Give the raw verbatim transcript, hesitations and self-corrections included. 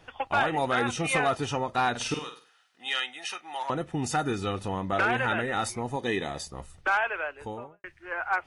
آقای مابعدی چون صحبت شما قطع شد، میانگین شد ماهانه پانصد هزار تومان برای بله همه بله. اصناف و غیر اصناف. بله بله. خب از